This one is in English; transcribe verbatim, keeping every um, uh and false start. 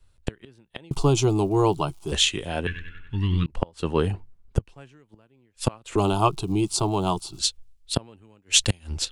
There isn't any pleasure in the world like this, she added, a little impulsively. The pleasure of letting your thoughts run out to meet someone else's, someone who understands.